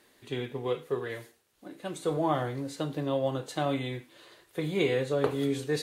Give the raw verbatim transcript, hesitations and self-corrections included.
do the work for real. When it comes to wiring, there's something I want to tell you. For years I've used this